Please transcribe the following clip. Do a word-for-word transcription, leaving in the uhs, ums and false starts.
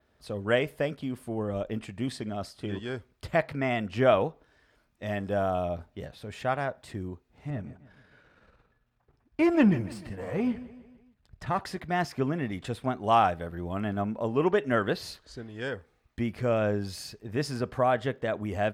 So, Ray, thank you for uh, introducing us to yeah, yeah. Tech Man Joe. And, uh, yeah, so shout out to him. In the news today, Toxic Masculinity just went live, everyone, and I'm a little bit nervous. It's in the air. Because this is a project that we have